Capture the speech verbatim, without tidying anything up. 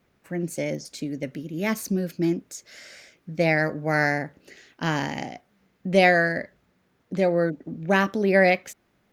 references to the B D S movement. There were uh, there there were rap lyrics